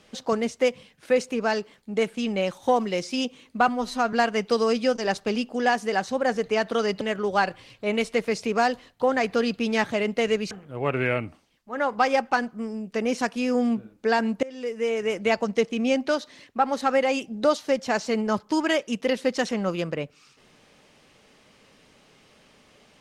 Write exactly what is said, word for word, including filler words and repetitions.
con este Festival de Cine Homeless, y vamos a hablar de todo ello, de las películas, de las obras de teatro de tener lugar en este festival, con Aitor Ipiña, gerente de visión. Guardián. Bueno, vaya, pan, tenéis aquí un plantel de, de, de acontecimientos. Vamos a ver ahí dos fechas en octubre y tres fechas en noviembre.